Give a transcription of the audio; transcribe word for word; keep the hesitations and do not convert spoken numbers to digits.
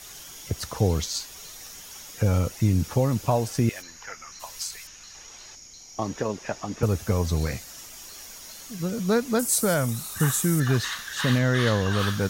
its course uh, in foreign policy and internal policy until until it goes away. Let, let's um, pursue this scenario a little bit